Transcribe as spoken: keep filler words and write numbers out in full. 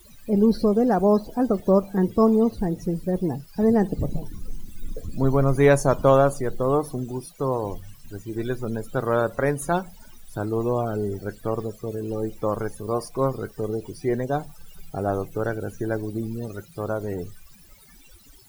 el uso de la voz al doctor Antonio Sánchez Bernal. Adelante, por favor. Muy buenos días a todas y a todos. Un gusto recibirles en esta rueda de prensa. Saludo al rector doctor Eloy Torres Orozco, rector de Cusiénega, a la doctora Graciela Gudiño, rectora de